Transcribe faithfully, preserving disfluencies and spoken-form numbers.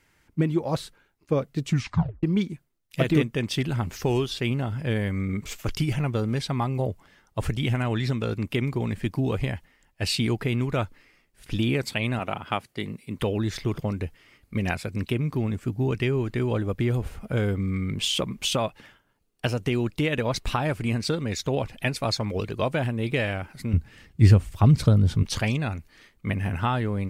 men jo også for det tyske akademi. Ja, den, den titel har han fået senere, øh, fordi han har været med så mange år, og fordi han har jo ligesom været den gennemgående figur her, at sige, okay, nu er der flere trænere, der har haft en, en dårlig slutrunde, men altså den gennemgående figur, det er jo, det er jo Oliver Bierhoff, øh, som så... Altså, det er jo der, det også peger, fordi han sidder med et stort ansvarsområde. Det kan godt være, at han ikke er sådan lige så fremtrædende som træneren, men han har jo en,